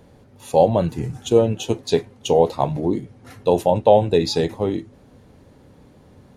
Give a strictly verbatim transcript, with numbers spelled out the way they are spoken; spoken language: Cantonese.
訪問團將出席座談會，到訪當地社區